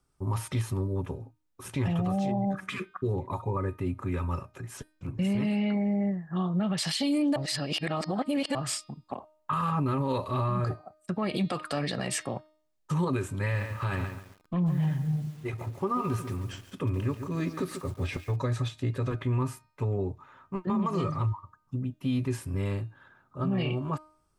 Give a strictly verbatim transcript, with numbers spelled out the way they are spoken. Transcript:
まあ、スキースノーボード好きな人たちがおー。結構憧れていく山だったりするんでえすね。えあ、なんか写真だしたらいいな、たまに見てます。なんか、ああ、なるほど。なんああ、か、すごいインパクトあるじゃないですか。そうですね。はい。うんうんうん。で、ここなんですけども、ちょっと魅力いくつかご紹介させていただきますと、まあ、うんまず、あの、アクティビティですね。あの、うんはい。まあ、